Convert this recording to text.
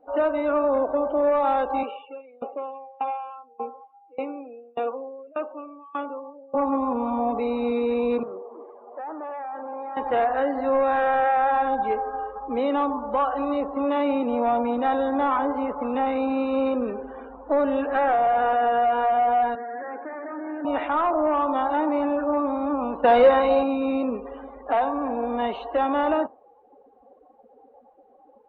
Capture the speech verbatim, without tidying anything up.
اتبعوا خطوات الشيطان إنه لكم عدو مبين ثمانية أزواج من الضأن اثنين ومن المعز اثنين قل آذكرين حرم أم الأنثيين أما اشتملت